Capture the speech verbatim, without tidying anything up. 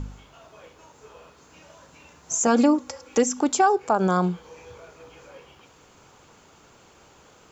салют ты скучал по нам